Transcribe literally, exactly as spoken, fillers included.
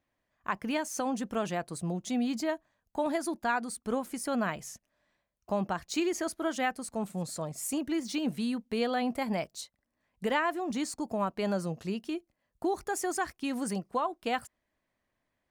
A criação de projetos multimídia com resultados profissionais. Compartilhe seus projetos com funções simples de envio pela internet. Grave um disco com apenas um clique. Curta seus arquivos em qualquer